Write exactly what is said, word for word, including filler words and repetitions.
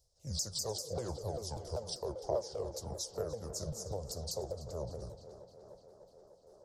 He successfully opposed attempts by Pasha to expand its influence in southern Germany.